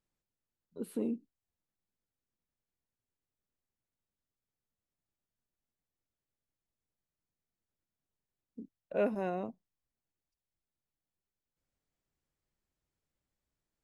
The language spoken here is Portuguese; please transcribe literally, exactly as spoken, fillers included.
Sim. Aham.